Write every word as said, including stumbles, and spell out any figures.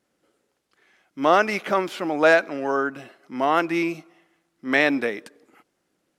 Mandi comes from a Latin word, mandi, mandate.